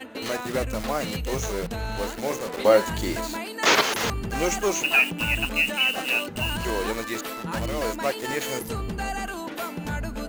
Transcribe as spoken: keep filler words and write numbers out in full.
На девятое мая тоже возможно добавить кейс. Ну что ж, все, я надеюсь, понравилось. Да, конечно.